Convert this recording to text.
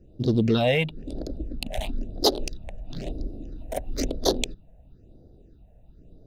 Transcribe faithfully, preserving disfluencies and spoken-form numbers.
to the blade.